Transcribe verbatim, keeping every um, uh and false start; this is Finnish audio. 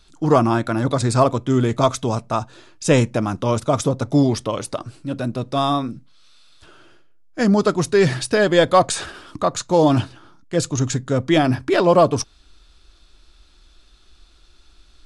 uran aikana, joka siis alkoi tyyliin kaksituhattaseitsemäntoista kaksituhattakuusitoista, joten tota, ei muuta kuin Stevie kaksi K:n keskusyksikköä, pien, pien loratus.